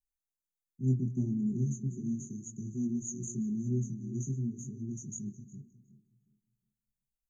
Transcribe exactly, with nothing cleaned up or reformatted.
Una parte de numerosas conferencias, trabajos y seminarios en diversas universidades y científicas.